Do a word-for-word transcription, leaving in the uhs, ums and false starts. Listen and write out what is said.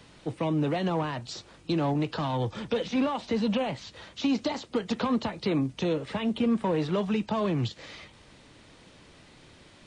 from the Renault ads, you know, Nicole, but she lost his address. She's desperate to contact him to thank him for his lovely poems.